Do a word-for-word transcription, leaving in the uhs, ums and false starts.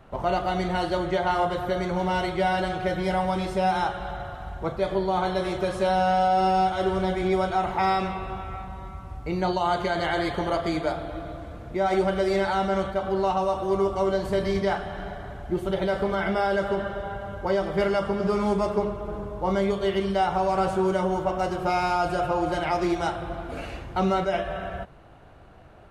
وخلق منها زوجها وبث منهما رجالا كثيرا ونساء واتقوا الله الذي تساءلون به والأرحام إن الله كان عليكم رقيبا. يا أيها الذين آمنوا اتقوا الله وقولوا قولا سديدا يصلح لكم أعمالكم ويغفر لكم ذنوبكم ومن يطع الله ورسوله فقد فاز فوزا عظيما. أما بعد،